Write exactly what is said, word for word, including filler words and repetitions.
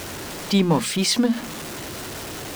Dimorfisme.